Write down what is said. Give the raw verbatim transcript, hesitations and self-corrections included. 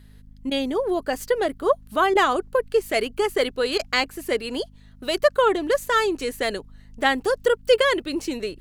నేను ఓ కస్టమర్కు వాళ్ళ అవుట్ఫిట్కి సరిగ్గా సరిపోయే యాక్సెసరీని వెతుక్కోవడంలో సాయం చేసాను, దాంతో తృప్తిగా అనిపించింది.